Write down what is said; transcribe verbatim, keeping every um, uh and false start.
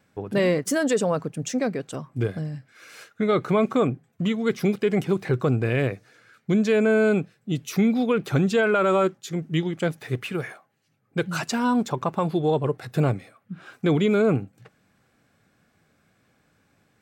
거거든요. 네, 지난주에 정말 그거 좀 충격이었죠. 네. 네. 그러니까 그만큼 미국의 중국 대비는 계속 될 건데 문제는 이 중국을 견제할 나라가 지금 미국 입장에서 되게 필요해요. 근데 음. 가장 적합한 후보가 바로 베트남이에요. 근데 우리는